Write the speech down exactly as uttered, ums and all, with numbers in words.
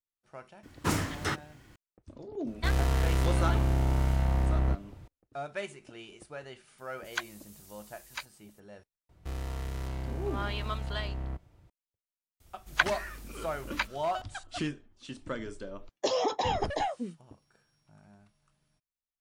project. Uh, Ooh. What's that? What's that then? Uh, basically, it's where they throw aliens into vortexes to see if they live. Ooh. Oh, your mum's late. Uh, what? So what? She's she's Preggersdale. Fuck.